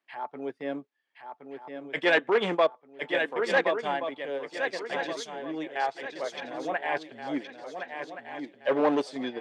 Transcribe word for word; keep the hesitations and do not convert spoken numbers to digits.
happen with him. Happen with him. Again, I bring him up again. I bring him up time because I just really asked the question. I want to ask you. I want to ask you. Everyone listening to